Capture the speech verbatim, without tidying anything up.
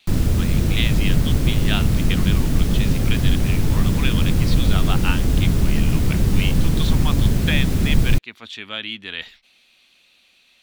gli inglesi e tutti gli altri che non erano francesi prendere per il culo Napoleone, che si usava anche quello, per cui tutto sommato tenne perché faceva ridere.